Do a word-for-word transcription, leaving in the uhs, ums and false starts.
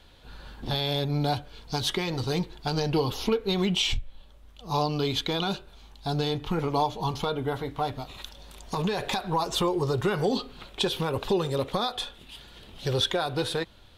and uh, and scan the thing, and then do a flip image on the scanner, and then print it off on photographic paper. I've now cut right through it with a Dremel, just a matter of pulling it apart. You can discard this egg.